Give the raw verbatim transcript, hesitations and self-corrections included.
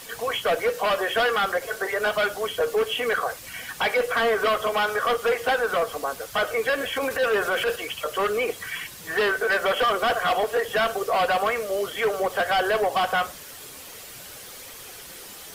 گوش داد. یه پادشاه مملکت به یه نفر گوش داد، تو چی میخوای؟ اگه پنج هزار تومان میخواد ولی صد هزار تومان داد. پس اینجا نشون میده رضا شاه دیکتاتور نیست. رضا شاه انقدر حواسش جمع بود، آدمای موذی و متکلم و وطن